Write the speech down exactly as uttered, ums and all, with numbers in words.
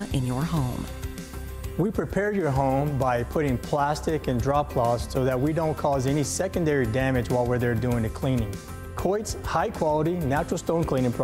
in your home. We prepare your home by putting plastic and drop cloths so that we don't cause any secondary damage while we're there doing the cleaning. Coit's high-quality natural stone cleaning products